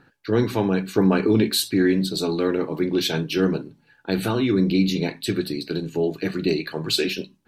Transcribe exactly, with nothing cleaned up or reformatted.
Drawing from my, from my own experience as a learner of English and German, I value engaging activities that involve everyday conversation.